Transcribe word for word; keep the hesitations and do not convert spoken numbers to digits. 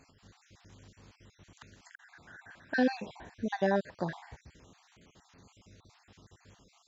Ай, малявка.